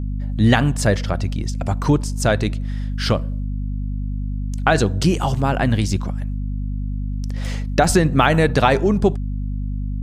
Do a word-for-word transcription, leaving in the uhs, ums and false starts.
Langzeitstrategie ist, aber kurzzeitig schon. Also geh auch mal ein Risiko ein. Das sind meine drei unpopulären